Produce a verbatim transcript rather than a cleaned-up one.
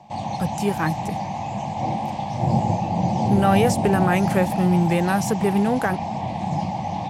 og direkte. Når jeg spiller Minecraft med mine venner, så bliver vi nogle gange